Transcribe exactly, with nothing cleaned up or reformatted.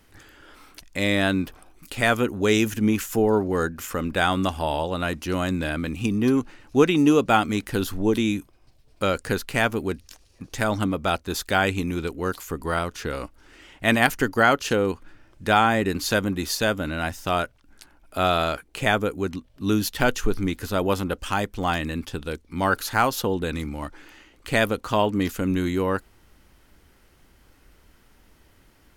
And Cavett waved me forward from down the hall, and I joined them. And he knew Woody knew about me because Woody, because uh, Cavett would tell him about this guy he knew that worked for Groucho. And after Groucho died in seventy-seven, and I thought uh, Cavett would lose touch with me because I wasn't a pipeline into the Marx household anymore, Cavett called me from New York